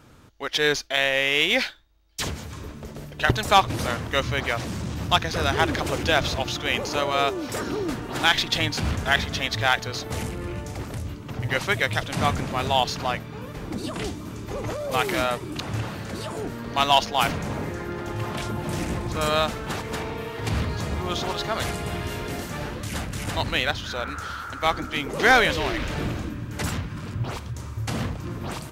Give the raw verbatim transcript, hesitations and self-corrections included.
which is a... a Captain Falcon clone, go figure. Like I said, I had a couple of deaths off screen, so uh, I actually changed, I actually changed characters. And go figure, Captain Falcon's my last, like, like uh, my last life. So, uh, who was saw this coming? Not me, that's for certain. And Falcon's being very annoying.